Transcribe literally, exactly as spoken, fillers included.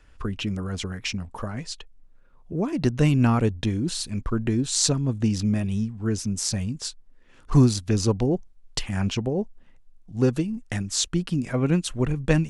preaching the resurrection of Christ, why did they not adduce and produce some of these many risen saints whose visible, tangible, living, and speaking evidence would have been